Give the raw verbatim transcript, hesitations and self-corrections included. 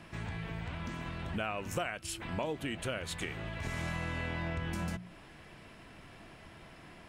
Now that's multitasking.